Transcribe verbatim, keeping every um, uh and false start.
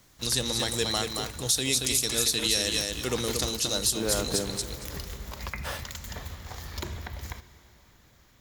No se llama Mac de Marco, no sé bien qué género sería él, pero me gusta mucho también su música.